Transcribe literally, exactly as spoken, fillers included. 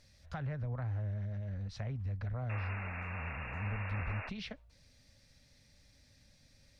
قال هذا وراه سعيد قراج ونور الدين بن تيشة.